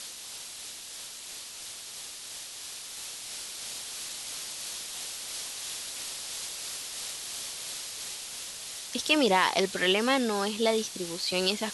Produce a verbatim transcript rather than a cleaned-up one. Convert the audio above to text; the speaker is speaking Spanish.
Es que mira, el problema no es la distribución y esas